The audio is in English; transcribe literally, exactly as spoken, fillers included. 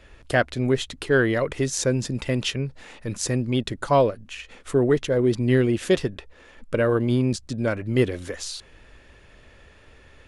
Captain wished to carry out his son's intention and send me to college, for which I was nearly fitted, but our means did not admit of this.